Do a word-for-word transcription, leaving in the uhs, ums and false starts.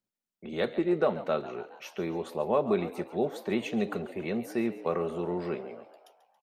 Я передам также, что его слова были тепло встречены Конференцией по разоружению.